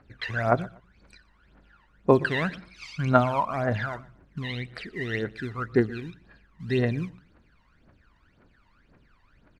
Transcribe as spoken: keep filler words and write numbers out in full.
here. Okay, now I have make a pivot table. Then